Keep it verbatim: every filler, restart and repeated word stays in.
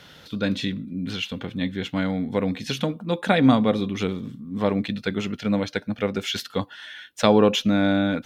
Studenci zresztą pewnie, jak wiesz, mają warunki. Zresztą no, kraj ma bardzo duże warunki do tego, żeby trenować tak naprawdę wszystko. Całoroczne,